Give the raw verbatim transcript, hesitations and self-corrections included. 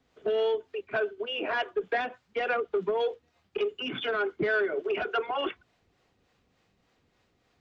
polls because we had the best get out the vote in Eastern Ontario. We had the most